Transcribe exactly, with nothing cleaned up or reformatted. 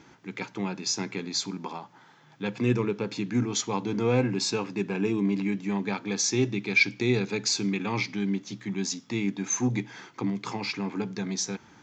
Le carton A D cinq allait sous le bras. L'apnée dans le papier bulle au soir de Noël, le surf déballé au milieu du hangar glacé, décacheté avec ce mélange de méticulosité et de fougue comme on tranche l'enveloppe d'un message.